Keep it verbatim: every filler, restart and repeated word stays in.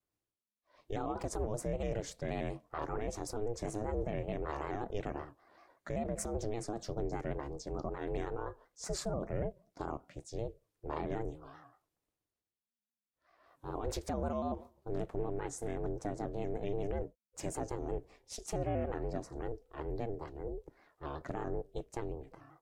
여호와께서 모세에게 이르시되 아론의 자손 제사장들에게 말하여 이르라. 그의 백성 중에서 죽은 자를 만짐으로 말미암아 스스로를 더럽히지 말려니와. 원칙적으로 오늘 본문 말씀의 문자적인 의미는 제사장은 시체를 만져서는 안 된다는 그런 입장입니다.